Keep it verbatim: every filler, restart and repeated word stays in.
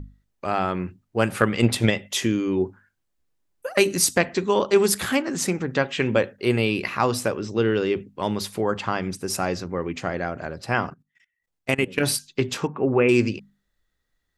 um, went from intimate to a spectacle. It was kind of the same production, but in a house that was literally almost four times the size of where we tried out out of town. And it just, it took away the